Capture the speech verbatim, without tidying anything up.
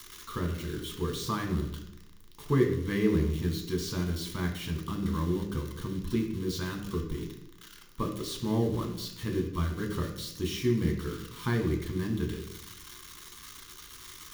Creditors were silent, Quig veiling his dissatisfaction under a look of complete misanthropy, but the small ones, headed by Rickards the shoemaker, highly commended it.